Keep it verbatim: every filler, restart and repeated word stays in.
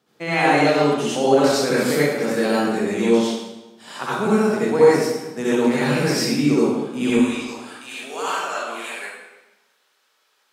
he hallado tus obras perfectas delante de Dios. Acuérdate pues de lo que has recibido y oído,